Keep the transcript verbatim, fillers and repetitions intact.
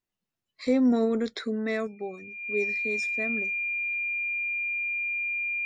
He moved to Melbourne with his family.